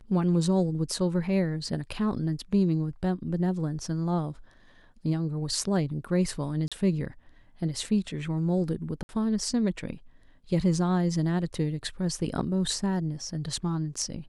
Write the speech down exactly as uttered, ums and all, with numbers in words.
One was old, with silver hairs, and a countenance beaming with benevolence and love. The younger was slight and graceful in his figure, and his features were molded with the finest symmetry, yet his eyes and attitude expressed the utmost sadness and despondency.